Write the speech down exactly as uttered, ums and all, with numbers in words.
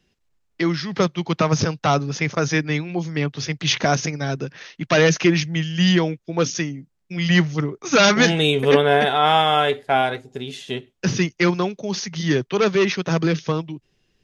Eu juro pra tu que eu tava sentado, sem fazer nenhum movimento, sem piscar, sem nada. E parece que eles me liam como assim, um livro, sabe? Um livro, né? Ai, cara, que triste. Assim, eu não conseguia. Toda vez que eu tava blefando,